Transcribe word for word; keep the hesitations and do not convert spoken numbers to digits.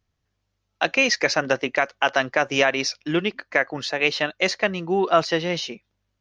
Aquells que s'han dedicat a tancar diaris l'únic que aconsegueixen és que ningú els llegeixi.